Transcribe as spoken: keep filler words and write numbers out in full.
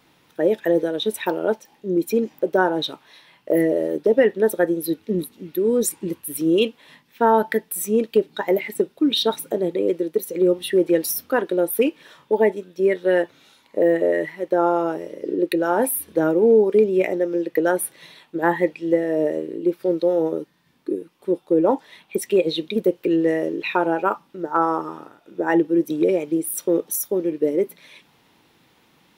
دقائق على درجة حرارة مئتين درجة. دابا البنات غادي ندوز للتزيين. فكالتزيين كيبقى على حسب كل شخص. انا هنايا درت عليهم شويه ديال السكر كلاصي وغادي ندير آه هذا الكلاص. ضروري ليا انا من الكلاص مع هاد لي فوندون كوكولون حيت كيعجبني داك الحراره مع مع البروديه، يعني السخون والبارد.